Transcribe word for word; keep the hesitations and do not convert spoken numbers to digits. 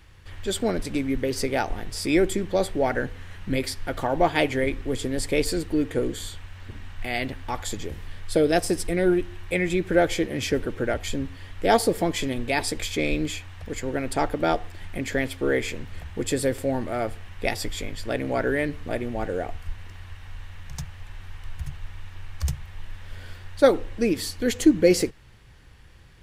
Just wanted to give you a basic outline. C O two plus water makes a carbohydrate, which in this case is glucose, and oxygen. So that's its ener energy production and sugar production. They also function in gas exchange, which we're going to talk about, and transpiration, which is a form of gas exchange, letting water in, letting water out. So leaves, there's two basic